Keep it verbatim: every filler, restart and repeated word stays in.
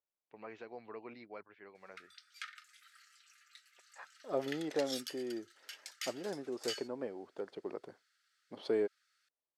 Por más que sea con brócoli, igual prefiero comer así. A mí realmente, a mí realmente, o sea, es que no me gusta el chocolate. No sé,